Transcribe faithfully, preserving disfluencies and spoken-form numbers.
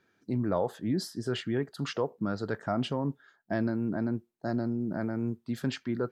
im Lauf ist, ist er schwierig zum Stoppen. Also der kann schon einen, einen, einen, einen Defense-Spieler